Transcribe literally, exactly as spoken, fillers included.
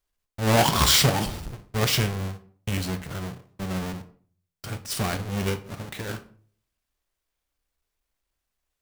Russian music. I don't, I don't know. That's fine. Read it. I don't care.